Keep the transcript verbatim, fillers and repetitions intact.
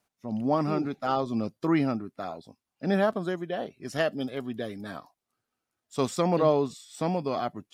from one hundred thousand to three hundred thousand. And it happens every day. It's happening every day now. So some of those, some of the oppor-